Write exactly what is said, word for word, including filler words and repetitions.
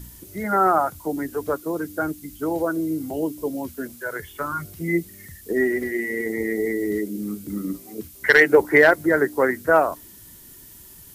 Come giocatore tanti giovani molto molto interessanti, e credo che abbia le qualità